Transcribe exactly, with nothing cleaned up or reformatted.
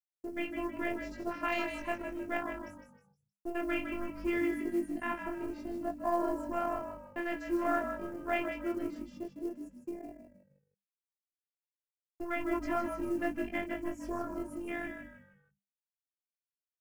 The rainbow branch to the highest heavenly realms. The rainbow appears and is an affirmation that all is well, and that you are in right relationship with the Spirit. The rainbow tells you that the end of the storm is near.